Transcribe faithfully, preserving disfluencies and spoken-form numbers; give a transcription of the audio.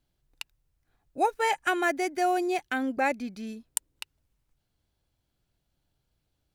Woƒe amadedewo nye aŋgbaɖiɖi.